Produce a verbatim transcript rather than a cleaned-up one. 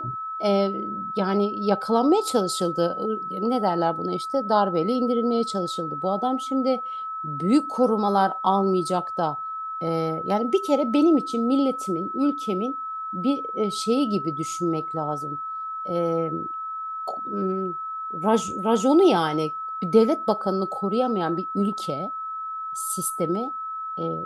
Eee, yani yakalanmaya çalışıldı. Ir ne derler buna işte, darbeyle indirilmeye çalışıldı. Bu adam şimdi büyük korumalar almayacak da, eee, yani bir kere benim için milletimin, ülkemin bir, eee, şeyi gibi düşünmek lazım. Emm, ko ımm, raj rajonu yani bir devlet bakanını koruyamayan bir ülke sistemi, eee